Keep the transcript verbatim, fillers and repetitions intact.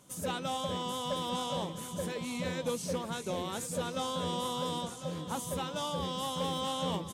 السلام سید الشهدا السلام السلام